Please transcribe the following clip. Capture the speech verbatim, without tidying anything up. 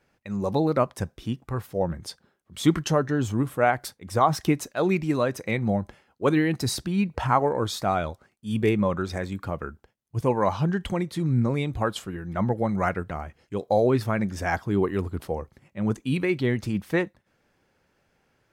and level it up to peak performance. From superchargers, roof racks, exhaust kits, L E D lights, and more, whether you're into speed, power, or style, eBay Motors has you covered. With over one hundred twenty-two million parts for your number one ride or die, you'll always find exactly what you're looking for. And with eBay Guaranteed Fit,